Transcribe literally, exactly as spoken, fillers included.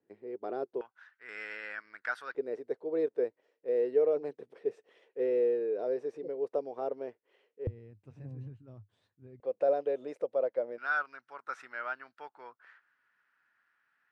eh, barato, eh, en caso de que necesites cubrirte. Eh, yo realmente, pues, eh, a veces sí me gusta mojarme, eh, entonces, no, con tal andar listo para caminar, no importa si me baño un poco.